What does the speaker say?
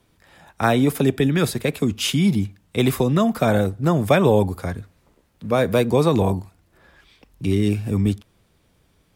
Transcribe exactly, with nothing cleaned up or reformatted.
Aí eu falei pra ele, meu, você quer que eu tire? Ele falou, não, cara, não, vai logo, cara. Vai, vai goza logo. E eu meti